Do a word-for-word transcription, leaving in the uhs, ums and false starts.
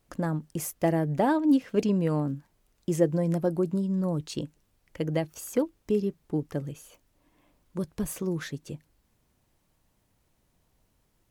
к нам из стародавних времен, из одной новогодней ночи, когда все перепуталось. Вот послушайте.